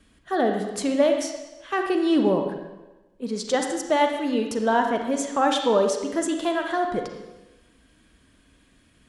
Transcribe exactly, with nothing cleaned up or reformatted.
Hello, little two legs. How can you walk? It is just as bad for you to laugh at his harsh voice because he cannot help it.